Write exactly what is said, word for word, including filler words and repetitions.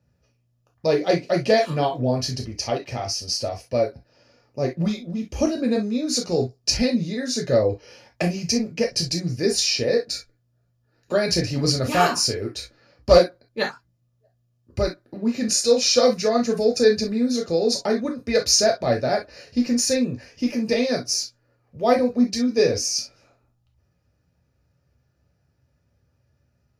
like, I, I get not wanting to be typecast and stuff, but, like, we, we put him in a musical ten years ago, and he didn't get to do this shit. Granted, he was in a yeah. fat suit, but... Yeah. But we can still shove John Travolta into musicals. I wouldn't be upset by that. He can sing. He can dance. Why don't we do this?